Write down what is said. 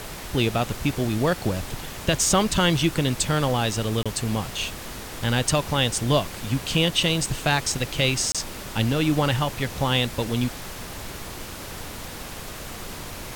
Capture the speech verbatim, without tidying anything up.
about the people we work with, that sometimes you can internalize it a little too much. And I tell clients, look, you can't change the facts of the case. I know you want to help your client, but when you